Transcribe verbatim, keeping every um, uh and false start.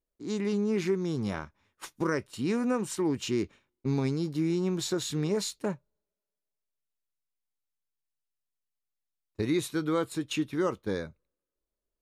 или ниже меня. В противном случае мы не двинемся с места. триста двадцать четвёртое.